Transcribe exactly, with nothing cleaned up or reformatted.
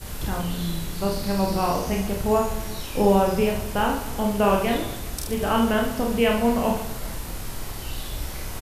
kan, vad som kan vara bra att tänka på och veta om dagen. Lite allmänt om demon och